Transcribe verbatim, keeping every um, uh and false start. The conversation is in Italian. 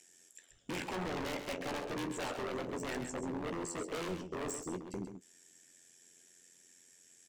Il comune è caratterizzato dalla presenza di numerosi Aid o stretti.